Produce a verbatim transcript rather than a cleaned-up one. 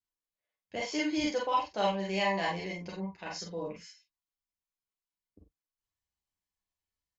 Beth yw hyd y bordor fydd ei angen i fynd o gwmpas y bwrdd?